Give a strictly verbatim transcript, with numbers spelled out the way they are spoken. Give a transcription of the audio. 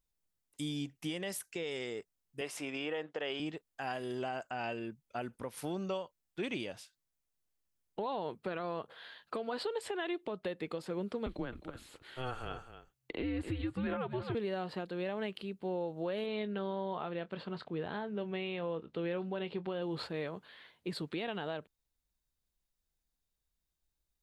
y tienes que decidir entre ir al, al, al profundo, ¿tú irías? Oh, pero como es un escenario hipotético, según tú me cuentas, Ajá. Ajá. eh, si yo tuviera la posibilidad, o sea, tuviera un equipo bueno, habría personas cuidándome, o tuviera un buen equipo de buceo y supiera nadar,